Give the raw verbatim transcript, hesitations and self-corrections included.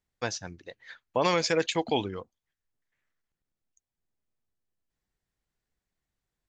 Demesen bile. Bana mesela çok oluyor.